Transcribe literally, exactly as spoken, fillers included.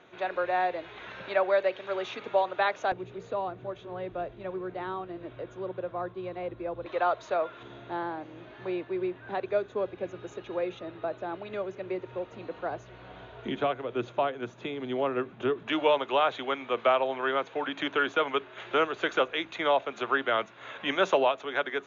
Jenna Burdett, and you know where they can really shoot the ball on the backside, which we saw unfortunately. But you know we were down, and it, it's a little bit of our D N A to be able to get up. So um, we, we we had to go to it because of the situation. But um, we knew it was going to be a difficult team to press. You talked about this fight and this team, and you wanted to do well on the glass. You win the battle on the rebounds, forty-two thirty-seven. But the number six has eighteen offensive rebounds. You miss a lot, so we had to get